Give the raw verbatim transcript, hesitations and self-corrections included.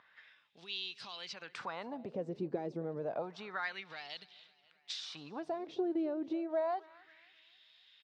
We call each other twin because if you guys remember the O G Riley Red, she was actually the O G Red.